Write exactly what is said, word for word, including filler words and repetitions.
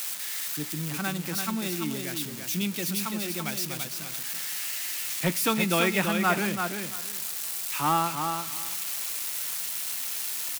그랬더니 하나님께서 사무엘에게 얘기하십니다. 주님께서 사무엘에게 말씀하셨다. 백성이 너에게 한 말을 다